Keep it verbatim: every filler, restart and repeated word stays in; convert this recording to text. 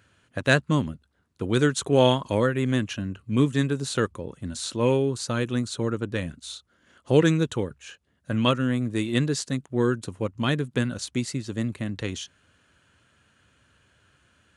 At that moment, the withered squaw already mentioned moved into the circle in a slow, sidling sort of a dance, holding the torch and muttering the indistinct words of what might have been a species of incantation.